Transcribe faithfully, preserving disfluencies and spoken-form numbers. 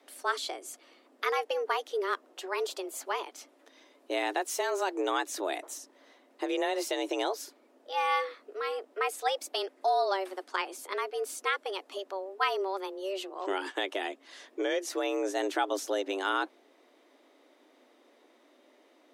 flushes, and I've been waking up drenched in sweat. Yeah, that sounds like night sweats. Have you noticed anything else? Yeah, my, my sleep's been all over the place, and I've been snapping at people way more than usual. Right, okay. Mood swings and trouble sleeping are